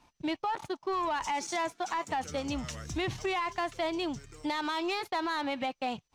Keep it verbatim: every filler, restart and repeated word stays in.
Me ko school wa ehye so akasenim. Me free akasenim na manwe nsema me beken.